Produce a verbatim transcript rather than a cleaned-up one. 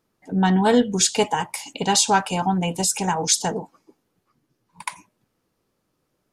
Manuel Busquetak erasoak egon daitezkeela uste du.